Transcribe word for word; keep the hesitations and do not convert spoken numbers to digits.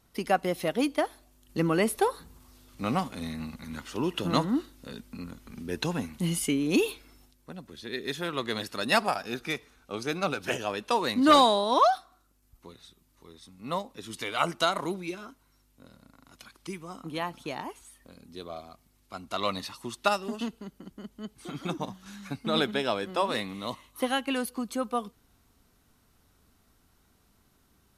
¿Tica preferita? ¿Le molesto? No, no, en, en absoluto, ¿no? Uh-huh. eh, ¿Beethoven? ¿Sí? Bueno, pues eso es lo que me extrañaba. Es que a usted no le pega Beethoven. ¿No? Pues, pues no. Es usted alta, rubia, eh, atractiva. Gracias. Eh, lleva pantalones ajustados. No, no le pega Beethoven, ¿no? ¿Será que lo escuchó por